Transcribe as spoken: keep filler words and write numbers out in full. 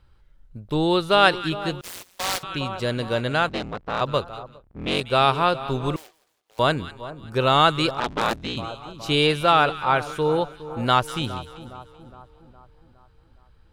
दो ज्हार इक दी भारती जनगणना दे मताबक मेघाहातुबुरु वन ग्रांऽ दी अबादी छे ज्हार अट्ठ सौ नास्सीं ही।